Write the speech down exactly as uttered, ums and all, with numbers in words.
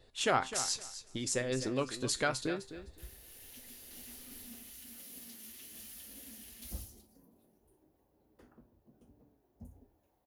Shucks, he says and looks disgusted.